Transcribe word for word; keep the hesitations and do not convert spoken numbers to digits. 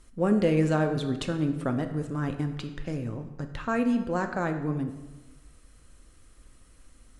One day, as I was returning from it with my empty pail, a tidy, black-eyed woman